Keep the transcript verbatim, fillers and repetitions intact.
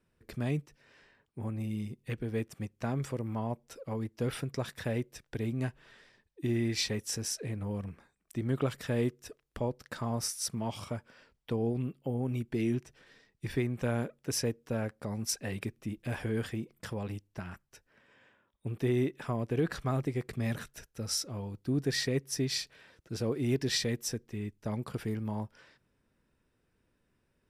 Gemeinde, die ich eben mit diesem Format auch in die Öffentlichkeit bringen will, ich schätze es enorm. Die Möglichkeit, Podcasts zu machen, Ton ohne Bild, ich finde, das hat eine ganz eigene, eine hohe Qualität. Und ich habe den Rückmeldungen gemerkt, dass auch du das schätzt, dass auch ihr das schätzt. Ich danke vielmals.